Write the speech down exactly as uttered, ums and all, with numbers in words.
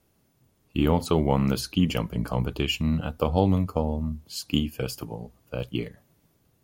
He also won the ski jumping competition at the Holmenkollen Ski Festival that year.